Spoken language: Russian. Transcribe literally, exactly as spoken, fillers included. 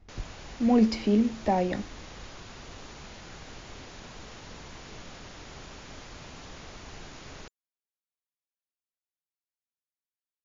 мультфильм тайо